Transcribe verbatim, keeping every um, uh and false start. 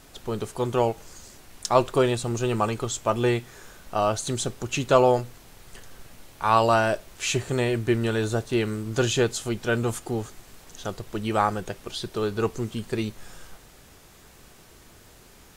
z point of control. Altcoiny samozřejmě malinko spadly, s tím se počítalo, ale všechny by měly zatím držet svoji trendovku. Když se na to podíváme, tak prostě to je dropnutí, který